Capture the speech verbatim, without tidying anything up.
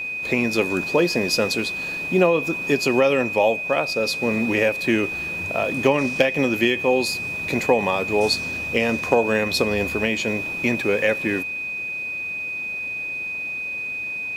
pains of replacing these sensors, you know, it's a rather involved process when we have to uh, go back into the vehicles, control modules, and program some of the information into it after you've